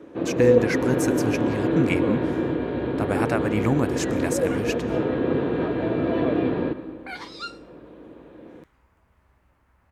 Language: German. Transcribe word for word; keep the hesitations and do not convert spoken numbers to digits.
schnell eine Spritze zwischen die Rippen geben. Dabei hat er aber die Lunge des Spielers erwischt.